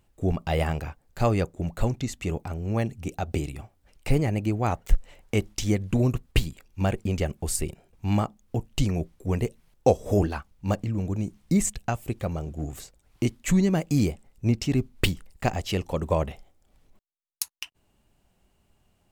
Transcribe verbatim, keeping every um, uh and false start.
kuom ayanga ka oya kuom counties piero ang'wen gi abiriyo. Kenya nigi wath e tie duond pi mar Indian Ocean ma oting'o kuonde ohula ma iluongo ni East Africa Mangroves. E chunye ma iye nitiere pi ka achiel kod gode.